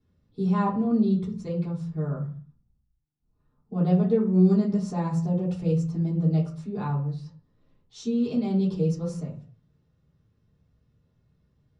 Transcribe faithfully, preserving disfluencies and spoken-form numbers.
He had no need to think of her. Whatever the ruin and disaster that faced him in the next few hours, she in any case was safe.